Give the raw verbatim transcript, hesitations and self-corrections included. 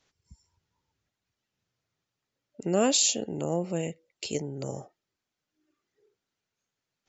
наше новое кино